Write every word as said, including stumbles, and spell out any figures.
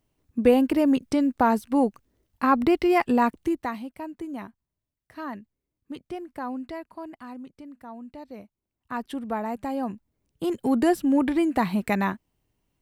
Bank ᱨᱮ ᱢᱤᱫᱴᱟᱝ passbook update ᱨᱮᱭᱟᱜ ᱞᱟᱹᱠᱛᱤ ᱛᱟᱦᱮᱸ ᱠᱟᱱ ᱛᱤᱧᱟᱹ ᱠᱷᱟᱱ ᱢᱤᱫᱴᱟᱝ ᱠᱟᱣᱩᱱᱴᱟᱨ ᱠᱷᱚᱱ ᱟᱨ ᱢᱤᱫᱴᱟᱝ ᱠᱟᱣᱩᱱᱴᱟᱨ ᱨᱮ ᱟᱹᱪᱩᱨ ᱵᱟᱲᱟᱭ ᱛᱟᱭᱚᱢ ᱤᱧ ᱩᱫᱟᱹᱥ ᱢᱩᱰ ᱨᱮᱧ ᱛᱟᱦᱮᱸ ᱠᱟᱱᱟ ᱾